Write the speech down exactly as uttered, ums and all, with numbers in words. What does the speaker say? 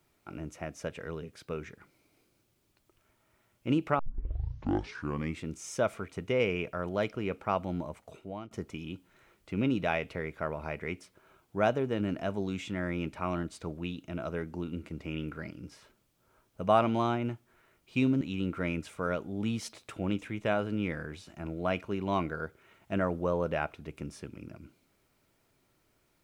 and it's had such early exposure. Any problems nations suffer today are likely a problem of quantity, too many dietary carbohydrates, rather than an evolutionary intolerance to wheat and other gluten-containing grains. The bottom line, humans eating grains for at least twenty-three thousand years and likely longer and are well adapted to consuming them.